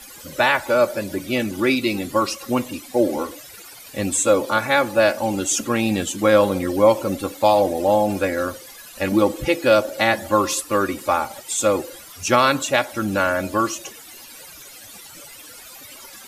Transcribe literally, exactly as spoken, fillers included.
back up and begin reading in verse twenty-four. And so I have that on the screen as well, and you're welcome to follow along there. And we'll pick up at verse thirty-five. So John chapter nine, verse